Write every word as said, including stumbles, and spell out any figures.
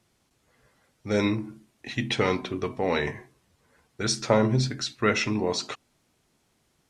Then he turned to the boy. This time his expression was calm.